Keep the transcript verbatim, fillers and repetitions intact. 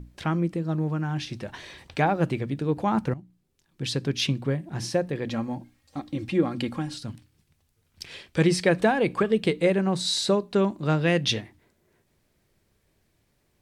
tramite la nuova nascita. Galati capitolo quattro, versetto cinque a sette, leggiamo in più anche questo. Per riscattare quelli che erano sotto la legge,